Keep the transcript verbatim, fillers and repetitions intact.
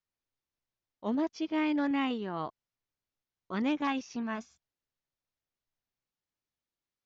お間違いのないよう、お願いします。